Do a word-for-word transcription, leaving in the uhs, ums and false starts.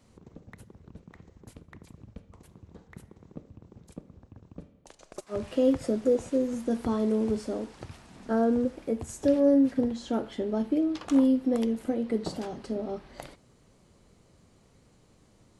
Okay, so this is the final result. Um, it's still in construction, but I feel like we've made a pretty good start to our